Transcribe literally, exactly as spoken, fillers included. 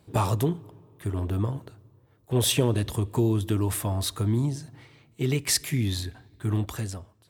pardon que l'on demande, conscient d'être cause de l'offense commise, et l'excuse que l'on présente.